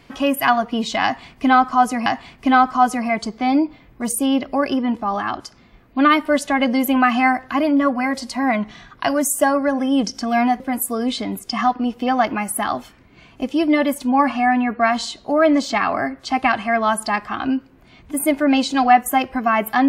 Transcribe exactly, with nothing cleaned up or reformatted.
case alopecia can all cause your hair, can all cause your hair to thin, recede, or even fall out. When I first started losing my hair, I didn't know where to turn. I was so relieved to learn different solutions to help me feel like myself. If you've noticed more hair on your brush or in the shower, check out hair loss dot com. This informational website provides un